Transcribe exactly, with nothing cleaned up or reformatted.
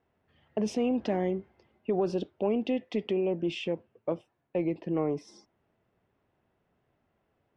At the same time, he was appointed titular bishop of Agathonice.